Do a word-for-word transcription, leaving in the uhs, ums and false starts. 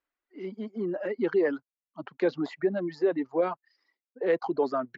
i i in irréels. En tout cas, je me suis bien amusé à les voir être dans un